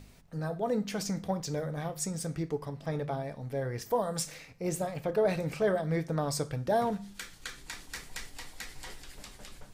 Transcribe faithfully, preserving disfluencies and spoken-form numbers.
Now, one interesting point to note, and I have seen some people complain about it on various forums, is that if I go ahead and clear it and move the mouse up and down,